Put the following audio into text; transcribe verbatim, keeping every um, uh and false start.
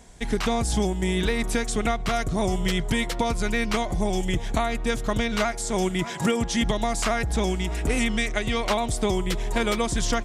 Make a dance for me, latex when I back homie. Big buds and they not homie. High def coming like Sony. Real G by my side Tony. Aim it at your arm stony. Hella lost his track.